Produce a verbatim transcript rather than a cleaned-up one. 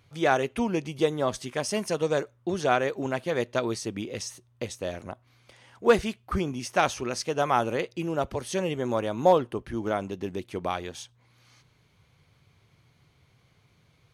avviare tool di diagnostica senza dover usare una chiavetta U S B est- esterna. UEFI quindi sta sulla scheda madre in una porzione di memoria molto più grande del vecchio BIOS.